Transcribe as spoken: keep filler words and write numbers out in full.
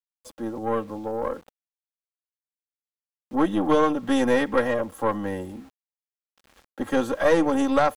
This be the word of the Lord. Were you willing to be an Abraham for me? Because A, when he left